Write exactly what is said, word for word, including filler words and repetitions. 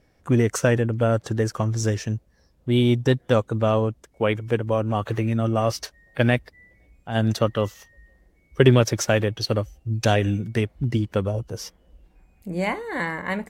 Really excited about today's conversation. We did talk about quite a bit about marketing in our last connect. I'm sort of pretty much excited to sort of dive deep, deep about this. Yeah, I'm